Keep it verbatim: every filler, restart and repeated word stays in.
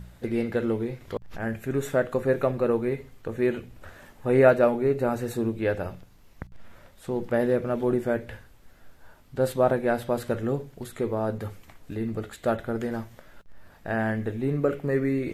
Gain कर लोगे तो एंड फिर उस फैट को फिर कम करोगे तो फिर वही आ जाओगे जहाँ से शुरू किया था। सो so, पहले अपना बॉडी फैट दस बारह के आसपास कर लो, उसके बाद लीन बल्क स्टार्ट कर देना। एंड लीन बल्क में भी